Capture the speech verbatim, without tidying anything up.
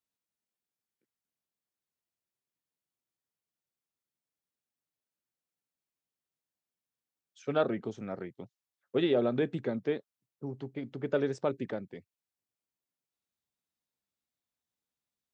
Suena rico, suena rico. Oye, y hablando de picante, ¿tú, tú, qué, tú qué tal eres para el picante?